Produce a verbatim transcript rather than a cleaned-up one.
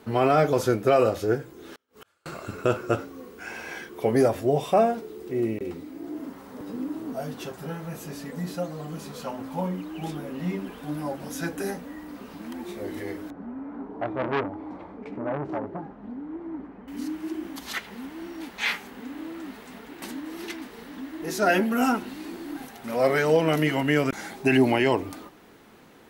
Hermanas concentradas, ¿eh? Comida floja y... Ha hecho tres veces Ibiza, dos veces Alcoy, una Elín, una Albacete. O sea que... Ha corrido. ¿Me da falta? Esa hembra me la regaló un amigo mío de, de Llamayor.